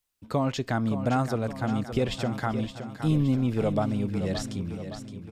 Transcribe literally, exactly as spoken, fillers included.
kolczykami, bransoletkami, pierścionkami i innymi wyrobami jubilerskimi.